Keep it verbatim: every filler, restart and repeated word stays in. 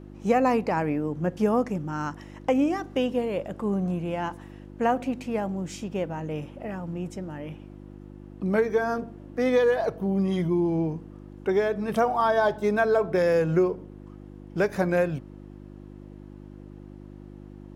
ရက်လိုက်တာတွေကိုမပြောခင်မှာအရင်ကပေးခဲ့တဲ့အကူအညီတွေကဘယ်လောက်ထိထိရောက်မှုရှိခဲ့ပါလဲအဲ့ဒါကိုမေးချင်ပါတယ်အမေရိကန်ပေးခဲ့တဲ့အကူအညီကိုတကယ်နှစ်ထောင်အားရကျင်းနဲ့လောက်တယ်လို့လက်ခံတဲ့